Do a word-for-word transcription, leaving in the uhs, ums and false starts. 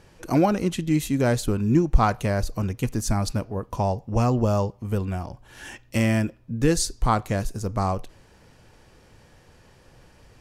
I want to introduce you guys to a new podcast on the Gifted Sounds Network called Well Well Villanelle. And this podcast is about